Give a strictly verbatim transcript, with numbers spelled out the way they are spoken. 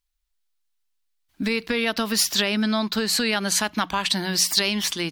Vi börjar då vid strejmen och tog så gärna sattna parsten över strejmslit